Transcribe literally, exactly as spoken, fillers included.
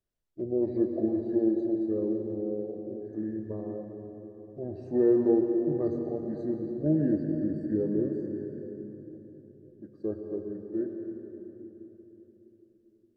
unos recursos, o sea, uno, un clima, un suelo, unas condiciones muy especiales, exactamente.